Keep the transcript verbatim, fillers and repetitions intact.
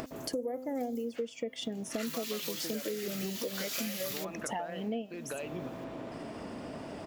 To work around these restrictions, some publishers simply renamed the American Heritage with Italian names.